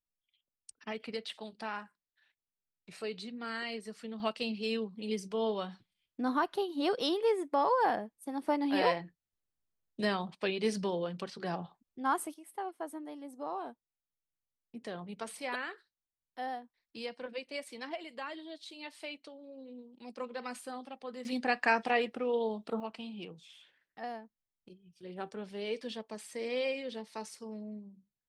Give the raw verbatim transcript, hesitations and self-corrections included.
Ai, queria te contar. E foi demais. Eu fui no Rock in Rio, em Lisboa. No Rock in Rio, em Lisboa? Você não foi no Rio? É, não, foi em Lisboa, em Portugal. Nossa, o que que você estava fazendo em Lisboa? Então, vim passear Ah, e aproveitei assim. Na realidade, eu já tinha feito um- uma programação para poder vir para cá para ir pro, pro Rock in Rio. ah. E falei, já aproveito, já passeio, já faço um.